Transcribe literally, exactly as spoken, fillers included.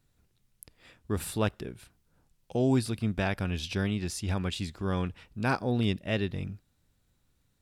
Reflective, always looking back on his journey to see how much he's grown, not only in editing,